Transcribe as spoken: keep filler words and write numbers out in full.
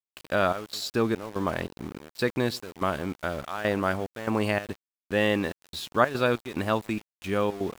uh, I was still getting over my sickness that my uh, I and my whole family had. Then, right as I was getting healthy, Joe